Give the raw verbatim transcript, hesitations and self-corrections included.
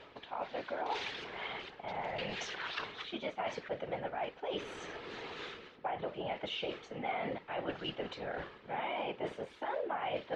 toddler girl, and she just has to put them in the right place by looking at the shapes, and then I would read them to her. Right, this is sunlight.